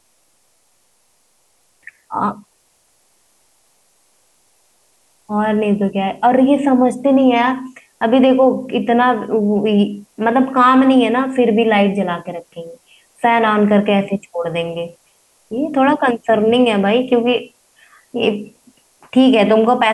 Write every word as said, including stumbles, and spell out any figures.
आ, और नहीं तो क्या है, और ये समझते नहीं है यार। अभी देखो इतना वो- ये- मतलब काम नहीं है ना, फिर भी लाइट जला के रखेंगे, फैन ऑन करके ऐसे छोड़ देंगे। ये थोड़ा कंसर्निंग है भाई, क्योंकि ये ठीक है तुमको